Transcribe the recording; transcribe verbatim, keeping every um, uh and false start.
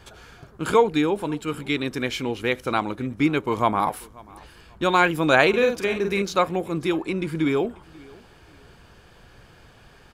Een groot deel van die teruggekeerde internationals werkte namelijk een binnenprogramma af. Jan-Arie van der Heijden trainde dinsdag nog een deel individueel.